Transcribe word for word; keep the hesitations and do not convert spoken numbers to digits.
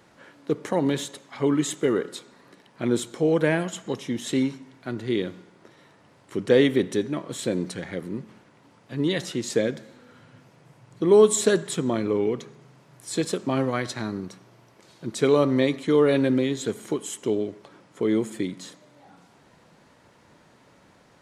the promised Holy Spirit, and has poured out what you see and hear. For David did not ascend to heaven, and yet he said, "The Lord said to my Lord, sit at my right hand, until I make your enemies a footstool for your feet."